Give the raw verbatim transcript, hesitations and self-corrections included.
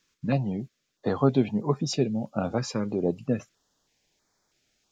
Nanyue est redevenu officiellement un vassal de la dynastie.